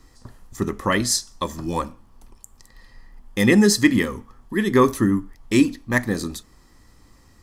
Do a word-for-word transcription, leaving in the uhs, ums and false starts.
for the price of one. And in this video, we're going to go through eight mechanisms